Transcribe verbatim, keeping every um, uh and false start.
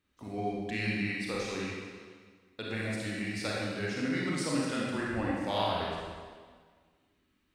cool D and D, especially Advanced D and D second edition, and even to some extent three point five.